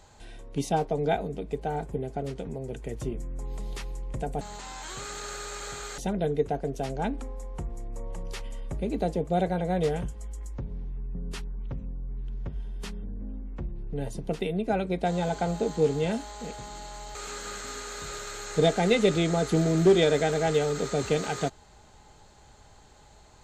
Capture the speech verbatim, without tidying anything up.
bisa atau enggak untuk kita gunakan untuk menggergaji. Kita pasang dan kita kencangkan. Oke, kita coba rekan-rekan ya. Nah, seperti ini kalau kita nyalakan untuk bornya, gerakannya jadi maju mundur ya rekan-rekan ya untuk bagian adap.